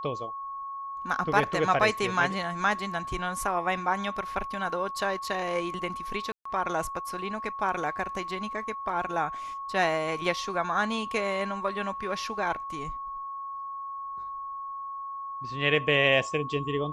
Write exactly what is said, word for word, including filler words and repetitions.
dispettoso. Ma a Tu che, tu parte, che ma poi ti faresti? Immagini- immagina, immaginati, non so, vai in bagno per farti una doccia e c'è il dentifricio che parla, spazzolino che parla, carta igienica che parla, cioè gli asciugamani che non vogliono più asciugarti. Bisognerebbe essere gentili con